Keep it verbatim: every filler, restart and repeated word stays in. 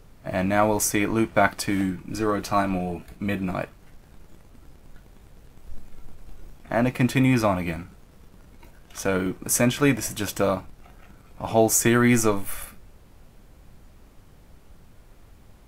And now we'll see it loop back to zero time or midnight. And it continues on again. So essentially this is just a, a whole series of